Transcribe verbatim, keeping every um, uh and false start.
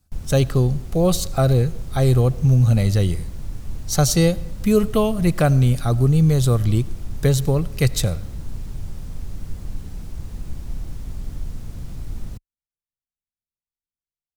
जायखौ पोस्ट आरो आइरड मुं होनाय जायो, सासे प्यूर्टो रिकाननि आगुनि मेजर लीग बेसबल कैचार।